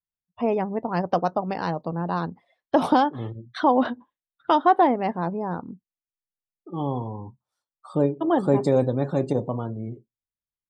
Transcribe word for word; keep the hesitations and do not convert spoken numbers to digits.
พยายามไม่ต้องอาย แต่ว่าต้องไม่อายหรอก ต้องหน้าด้าน แต่ว่า อือฮึ เขา เขาเข้าใจไหมคะพี่อาร์ม? อ้อ เคย ก็เหมือนแบบ เคยเจอ แต่ไม่เคยเจอประมาณนี้